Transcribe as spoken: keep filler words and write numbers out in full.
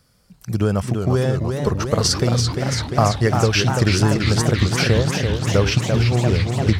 Kdo je nafukuje, proč praskají a jak další krizi nestratit vše, další knihou je Byt